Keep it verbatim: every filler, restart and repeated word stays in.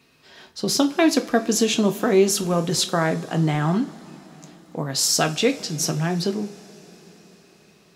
So sometimes a prepositional phrase will describe a noun or a subject, and sometimes it'll